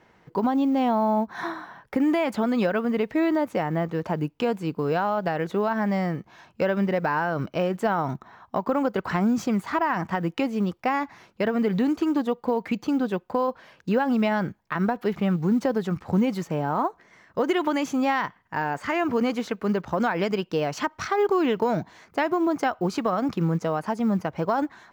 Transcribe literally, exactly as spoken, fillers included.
듣고만 있네요. 근데 저는 여러분들이 표현하지 않아도 다 느껴지고요. 나를 좋아하는 여러분들의 마음, 애정, 어, 그런 것들, 관심, 사랑 다 느껴지니까 여러분들 눈팅도 좋고 귀팅도 좋고 이왕이면 안 바쁘시면 문자도 좀 보내주세요. 어디로 보내시냐? 아, 사연 보내주실 분들 번호 알려드릴게요. 샵 팔구일공, 짧은 문자 오십 원, 긴 문자와 사진 문자 백 원,